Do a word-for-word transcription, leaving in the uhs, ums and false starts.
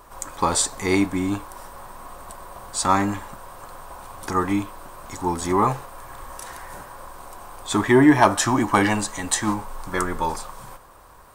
plus A B sine thirty equals zero. So here you have two equations and two variables.